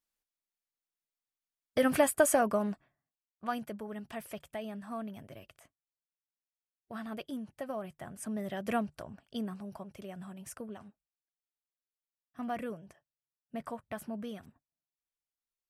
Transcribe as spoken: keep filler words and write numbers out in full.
I de flestas ögon var inte Bo den perfekta enhörningen direkt. Och han hade inte varit den som Mira drömt om innan hon kom till enhörningsskolan. Han var rund, med korta små ben.